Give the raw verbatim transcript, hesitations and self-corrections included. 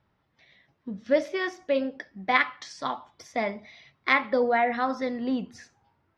Vicious Pink backed Soft Cell at the warehouse in Leeds.